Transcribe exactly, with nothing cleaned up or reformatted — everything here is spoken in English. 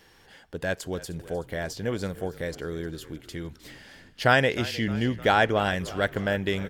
But that's what's in the forecast, and it was in the forecast earlier this week too. China issued new guidelines recommending